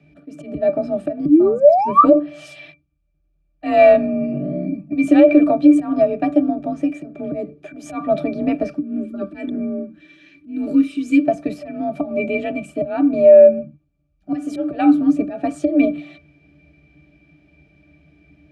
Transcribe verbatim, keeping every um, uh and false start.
que c'était des vacances en famille, enfin c'est faux. Euh, mais c'est vrai que le camping, ça, on n'y avait pas tellement pensé que ça pouvait être plus simple entre guillemets parce qu'on ne va pas nous, nous refuser parce que seulement, enfin on est des jeunes, et cetera. Mais euh, ouais, c'est sûr que là en ce moment c'est pas facile, mais